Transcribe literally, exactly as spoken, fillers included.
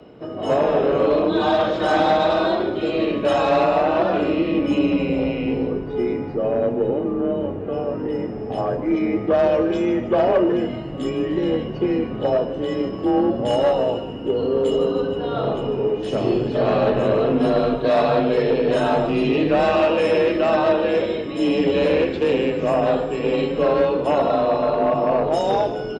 দলে দলে মিলেছে পথে ভক্ত সংসারণ কালে আজি ডালে ডালে মিলেছে পথে ভক্ত।